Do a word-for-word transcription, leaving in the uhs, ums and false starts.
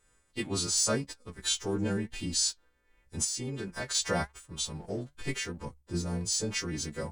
It was a sight of extraordinary peace, and seemed an extract from some old picture book designed centuries ago.